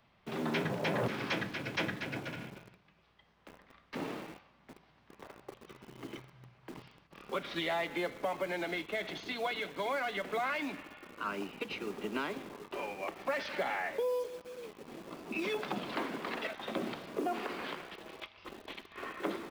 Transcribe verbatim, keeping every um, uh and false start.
What's the idea of bumping into me? Can't you see where you're going? Are you blind? I hit you, didn't I? Oh, a fresh guy. You...